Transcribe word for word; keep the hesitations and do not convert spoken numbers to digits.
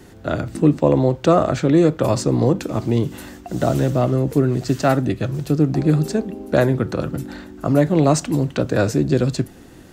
ফুল follow মোডটা আসলেই একটা অসম mode. আপনি ডানে বামে উপরে নিচে চারদিকে আপনি চতুর্দিকে হচ্ছে প্যানিং করতে পারবেন। আমরা এখন লাস্ট মোডটাতে আছি, যেটা হচ্ছে